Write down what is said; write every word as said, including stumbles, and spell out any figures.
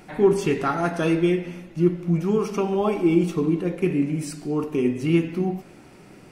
করছে তারা চাইবে যে পুজোর সময় এই ছবিটাকে রিলিজ করতে, যেহেতু